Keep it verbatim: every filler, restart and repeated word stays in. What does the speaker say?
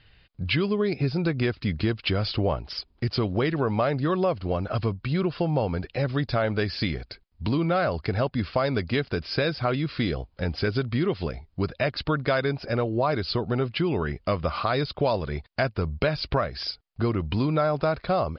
Jewelry isn't a gift you give just once. It's a way to remind your loved one of a beautiful moment every time they see it. Blue Nile can help you find the gift that says how you feel and says it beautifully, with expert guidance and a wide assortment of jewelry of the highest quality at the best price. Go to Blue Nile dot com